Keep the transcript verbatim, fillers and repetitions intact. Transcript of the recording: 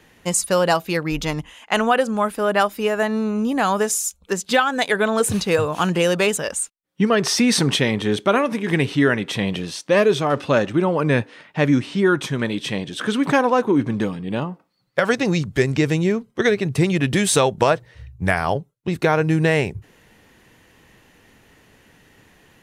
this Philadelphia region. And what is more Philadelphia than, you know, this this John that you're going to listen to on a daily basis? You might see some changes, but I don't think you're going to hear any changes. That is our pledge. We don't want to have you hear too many changes because we kind of like what we've been doing, you know? Everything we've been giving you, we're going to continue to do so, but now we've got a new name.